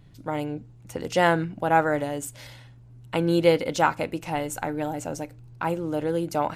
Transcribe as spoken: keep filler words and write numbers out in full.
running to the gym, whatever it is, I needed a jacket because I realized I was like, I literally don't